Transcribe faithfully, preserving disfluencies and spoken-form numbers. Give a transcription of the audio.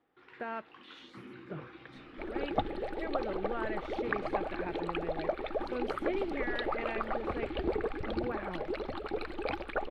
Stop. Stocked. Right? There was a lot of shitty stuff that happened in my life. So I'm sitting here and I'm just like, wow.